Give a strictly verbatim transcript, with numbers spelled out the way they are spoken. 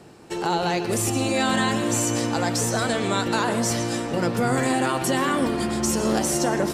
I like whiskey on ice, I like sun in my eyes. Wanna burn it all down, so let's start a